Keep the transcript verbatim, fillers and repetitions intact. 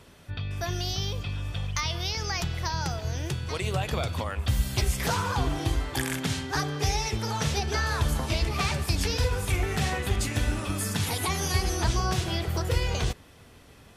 For me, I really like corn. What do you like about corn? It's corn. A big corn with knobs. It has the juice. It has the juice. I can't imagine a more beautiful thing.